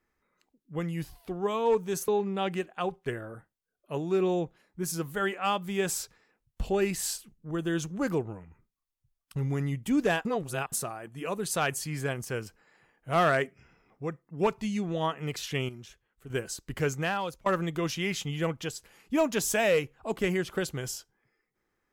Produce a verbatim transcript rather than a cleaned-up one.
when you throw this little nugget out there, a little, this is a very obvious place where there's wiggle room. And when you do that, no, that side, the other side sees that and says, all right, what what do you want in exchange for this? Because now as part of a negotiation, you don't just you don't just say, okay, here's Christmas.